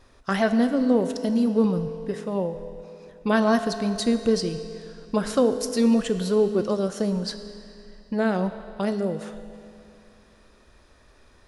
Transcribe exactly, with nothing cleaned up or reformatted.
I have never loved any woman before. My life has been too busy, my thoughts too much absorbed with other things. Now I love.